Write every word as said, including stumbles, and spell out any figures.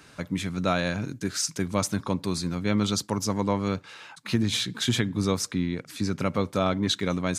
tak mi się wydaje, tych, tych własnych kontuzji. No wiemy, że sport zawodowy, kiedyś Krzysiek Guzowski, fizjoterapeuta Agnieszki Radwańskiej,